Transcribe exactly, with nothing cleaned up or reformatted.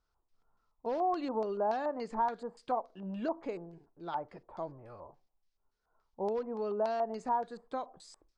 All you will learn is how to stop looking like a Tomio. All you will learn is how to stop